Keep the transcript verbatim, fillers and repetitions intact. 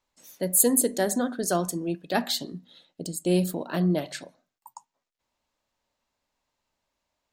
that since it does not result in reproduction, it is therefore unnatural.